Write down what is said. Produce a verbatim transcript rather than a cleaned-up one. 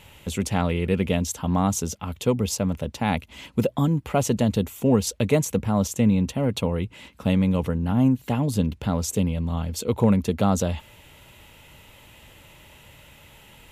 has retaliated against Hamas's October seventh attack with unprecedented force against the Palestinian territory, claiming over nine thousand Palestinian lives, according to Gaza